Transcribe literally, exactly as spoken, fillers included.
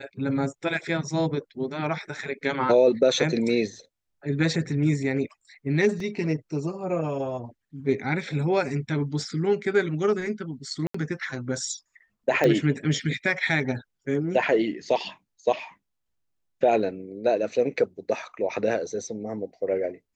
لما طلع فيها ضابط وده راح دخل الجامعة. اه، الباشا فاهم؟ تلميذ. الباشا تلميذ يعني. الناس دي كانت ظاهرة ب- عارف اللي هو انت بتبص لهم كده لمجرد ان انت بتبص لهم بتضحك بس. ده انت مش حقيقي. مت... مش محتاج حاجة. ده فاهمني؟ حقيقي، صح صح. فعلا، لا الافلام كانت بتضحك لوحدها اساسا مهما اتفرج عليه.